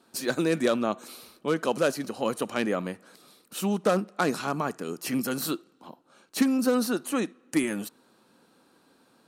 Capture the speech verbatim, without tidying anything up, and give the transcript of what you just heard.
是安尼念啦，我也搞不太清楚，后来就拍念的。苏丹艾哈迈德清真寺，好，清真寺最典